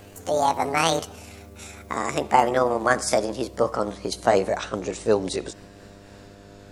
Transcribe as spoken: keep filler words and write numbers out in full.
they ever made. Uh, I think Barry Norman once said in his book on his favourite one hundred films, it was